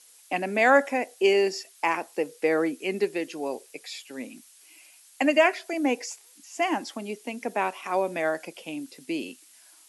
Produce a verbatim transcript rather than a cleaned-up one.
And America is at the very individual extreme. And it actually makes sense when you think about how America came to be.